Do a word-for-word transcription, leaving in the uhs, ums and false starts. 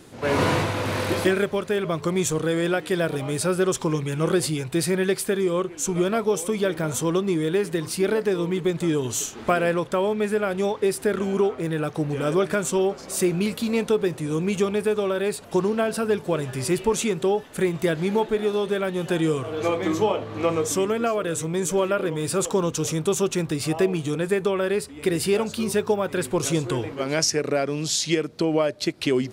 El reporte del Banco Emisor revela que las remesas de los colombianos residentes en el exterior subió en agosto y alcanzó los niveles del cierre de dos mil veintidós. Para el octavo mes del año, este rubro en el acumulado alcanzó seis mil quinientos veintidós millones de dólares, con un alza del cuarenta y seis por ciento frente al mismo periodo del año anterior. Solo en la variación mensual, las remesas con ochocientos ochenta y siete millones de dólares crecieron quince coma tres por ciento. Van a cerrar un cierto bache que hoy